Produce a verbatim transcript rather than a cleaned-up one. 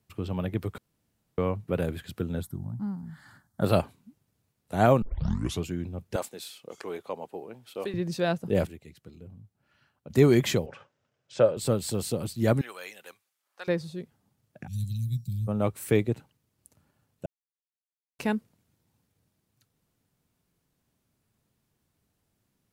så man ikke bekymrer, hvad det er, vi skal spille næste uge. Ikke? Mm. Altså, der er jo en så syge, når Daphnis og Chloe kommer på. Ikke? Så, fordi det er de sværeste. Ja, fordi de kan ikke spille det. Og det er jo ikke sjovt. Så, så, så, så, så jeg vil jo være en af dem. Der læser syg. Ja, jeg vil nok ikke gøre. nok fake it. Der... Kan.